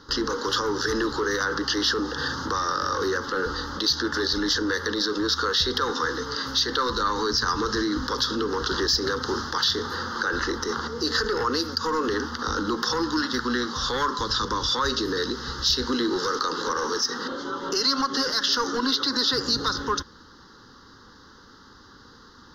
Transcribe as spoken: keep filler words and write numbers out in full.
বা কোথাও ভেন্যু করে আরবিট্রেশন বা ওই আপনার ডিসপিউট রেজলিউশন মেকানিজম ইউজ করা, সেটাও হয় না। সেটাও দেওয়া হয়েছে আমাদেরই পছন্দ মতো, যে সিঙ্গাপুর পাশের কান্ট্রিতে। এখানে অনেক ধরনের লুপহোলগুলি যেগুলি হওয়ার কথা বা হয় জেনারেলি, সেগুলি ওভারকাম করা হয়েছে। এরই মধ্যে একশো উনিশটি দেশে ই পাসপোর্ট